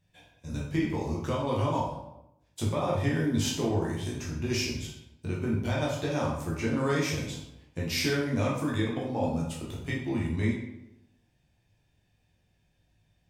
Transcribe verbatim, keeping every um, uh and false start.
and the people who call it home. It's about hearing the stories and traditions that have been passed down for generations and sharing unforgettable moments with the people you meet